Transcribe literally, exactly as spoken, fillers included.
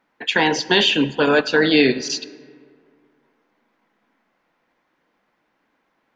Transmission fluids are used.